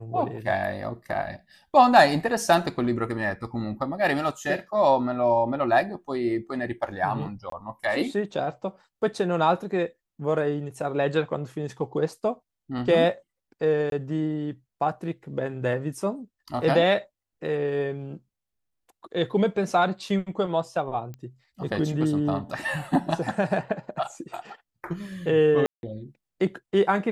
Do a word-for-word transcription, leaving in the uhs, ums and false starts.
non volevi. Ok, ok. Boh, dai, interessante quel libro che mi hai detto comunque. Magari me lo Sì. cerco, me lo, me lo leggo e poi, poi ne riparliamo un Mhm. giorno, Sì, ok? sì, certo. Poi ce n'è un altro che vorrei iniziare a leggere quando finisco questo, Mhm. che è eh, di Patrick Ben-Davidson Ok, ed è, ehm, è come pensare cinque mosse avanti. E ok, cinque sono quindi tante. sì. E, Ok. e- e anche